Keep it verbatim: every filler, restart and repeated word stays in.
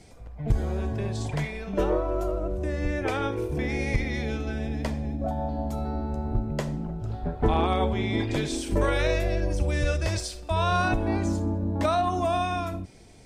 Could this be love that I'm feeling? Are we just friends? Will this fondness